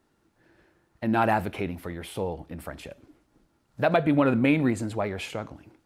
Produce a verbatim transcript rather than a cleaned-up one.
and not advocating for your soul in friendship. That might be one of the main reasons why you're struggling.